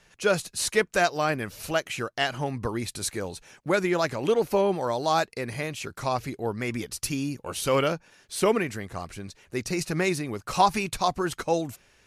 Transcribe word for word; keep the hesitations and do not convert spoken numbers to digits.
Just skip that line and flex your at-home barista skills. Whether you like a little foam or a lot, enhance your coffee, or maybe it's tea or soda. So many drink options. They taste amazing with Coffee Toppers Cold.